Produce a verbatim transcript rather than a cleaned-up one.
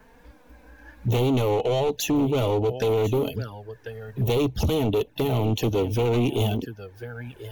They know all too well what they are doing. They planned it down to the very end.